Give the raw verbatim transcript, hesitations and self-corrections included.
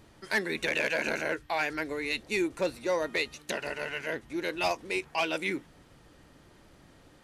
Angry, da da da da da. I'm angry at you cause you're a bitch. Da da da da da. You don't love me, I love you.